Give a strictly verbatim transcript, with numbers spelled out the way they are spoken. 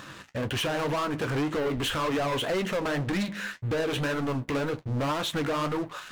En toen zei Helwani tegen Rico, ik beschouw jou als een van mijn drie baddest men on the planet, naast Ngannou.